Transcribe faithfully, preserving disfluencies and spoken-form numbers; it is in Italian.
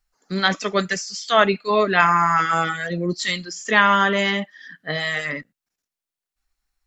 Un altro contesto storico? La rivoluzione industriale? Eh,